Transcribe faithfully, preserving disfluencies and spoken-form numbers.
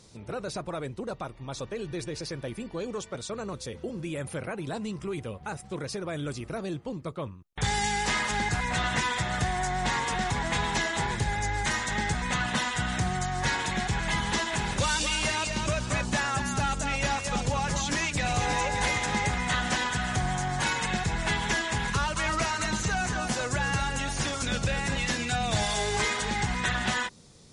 Entradas a PorAventura Park más hotel desde sesenta y cinco euros persona noche. Un día en Ferrari Land incluido. Haz tu reserva en logitravel punto com.